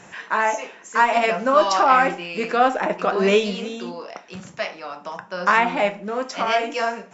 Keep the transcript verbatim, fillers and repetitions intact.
I I have no choice because I've got lazy. To inspect your daughter's room I have no choice. And then